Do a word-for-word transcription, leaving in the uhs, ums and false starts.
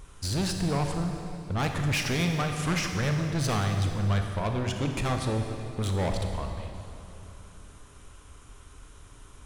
Is this the offer? Then I could restrain my first rambling designs when my father's good counsel was lost upon me.